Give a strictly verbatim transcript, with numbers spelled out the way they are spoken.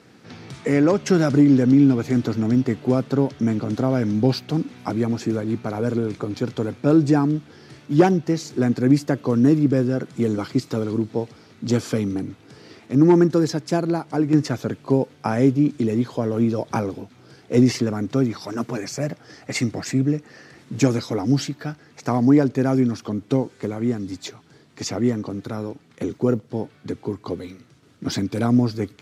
El ocho de abril de mil novecientos noventa y cuatro me encontraba en Boston, habíamos ido allí para ver el concierto de Pearl Jam y antes la entrevista con Eddie Vedder y el bajista del grupo Jeff Feynman. En un momento de esa charla alguien se acercó a Eddie y le dijo al oído algo. Eddie se levantó y dijo, no puede ser, es imposible, yo dejo la música. Estaba muy alterado y nos contó que le habían dicho que se había encontrado el cuerpo de Kurt Cobain. Nos enteramos de